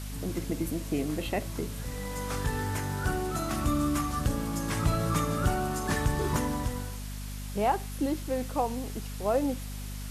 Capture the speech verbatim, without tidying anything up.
und dich mit diesen Themen beschäftigst. Herzlich willkommen, ich freue mich